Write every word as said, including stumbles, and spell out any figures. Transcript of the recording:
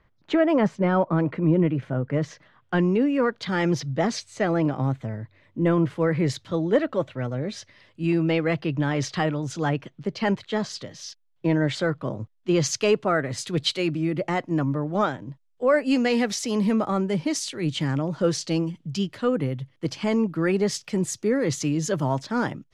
Joining us now on Community Focus, a New York Times best-selling author known for his political thrillers. You may recognize titles like The Tenth Justice, Inner Circle, The Escape Artist, which debuted at number one. Or you may have seen him on the History Channel hosting Decoded, the ten greatest conspiracies of all time.